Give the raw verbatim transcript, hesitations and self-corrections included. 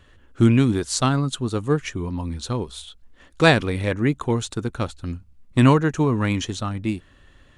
who knew that silence was a virtue among his hosts, gladly had recourse to the custom in order to arrange his idea.